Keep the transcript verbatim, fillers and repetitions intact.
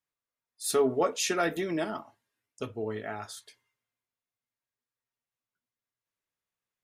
"So what should I do now?" the boy asked.